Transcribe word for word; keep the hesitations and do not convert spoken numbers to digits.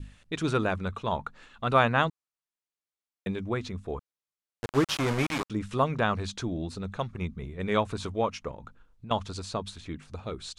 It was eleven o'clock, and I announced and waiting for him, at which he immediately flung down his tools and accompanied me in the office of watchdog, not as a substitute for the host.